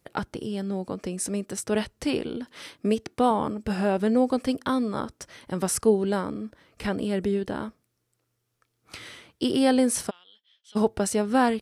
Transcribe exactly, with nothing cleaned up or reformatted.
att det är någonting som inte står rätt till. Mitt barn behöver någonting annat än vad skolan kan erbjuda. I Elins fall så hoppas jag verkligen